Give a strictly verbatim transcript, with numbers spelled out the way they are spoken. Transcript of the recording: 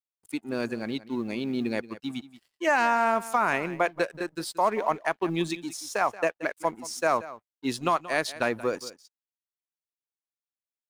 fitness dengan itu, dengan ini, dengan Apple T V. Yeah, fine, but the, the, the story on Apple Music itself, that platform itself, is not as diverse.